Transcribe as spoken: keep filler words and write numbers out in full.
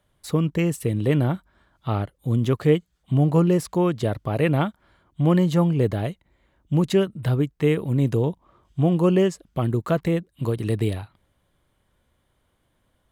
ᱥᱚᱱᱛᱮ ᱥᱮᱱ ᱞᱮᱱᱟ ᱟᱨ ᱩᱱ ᱡᱚᱠᱷᱮᱡ ᱢᱚᱝᱜᱚᱞᱮᱥ ᱠᱚ ᱡᱟᱨᱯᱟ ᱨᱮᱱᱟᱜ ᱢᱚᱱᱮᱡᱚᱝ ᱞᱮᱫᱟᱭ ᱾ ᱢᱩᱪᱟᱹᱫ ᱫᱷᱟᱹᱵᱤᱡᱛᱮ ᱩᱱᱤᱫᱚ ᱢᱚᱝᱜᱚᱞᱮᱥ ᱯᱟᱸᱰᱩ ᱠᱟᱛᱮᱭ ᱜᱚᱡ ᱞᱮᱫᱮᱭᱟ ᱾